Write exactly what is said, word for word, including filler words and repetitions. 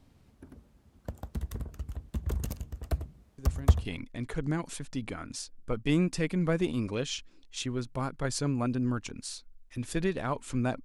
The French king and could mount fifty guns, but being taken by the English, she was bought by some London merchants and fitted out from that